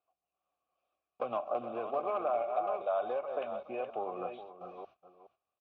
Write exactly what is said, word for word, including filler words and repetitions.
Bueno, de acuerdo a la, a la alerta emitida por las